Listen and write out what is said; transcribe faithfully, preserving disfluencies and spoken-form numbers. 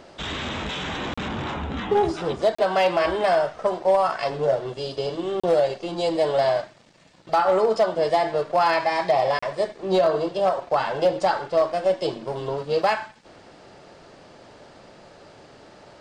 Rất là may mắn là không có ảnh hưởng gì đến người. Tuy nhiên rằng là bão lũ trong thời gian vừa qua đã để lại rất nhiều những cái hậu quả nghiêm trọng cho các cái tỉnh vùng núi phía Bắc.